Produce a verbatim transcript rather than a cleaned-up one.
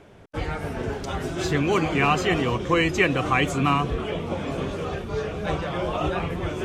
请问牙线有推荐的牌子吗？